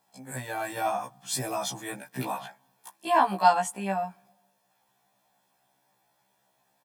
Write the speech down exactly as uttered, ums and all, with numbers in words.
ja, ja siellä asuvien tilalle? Ihan mukavasti, joo.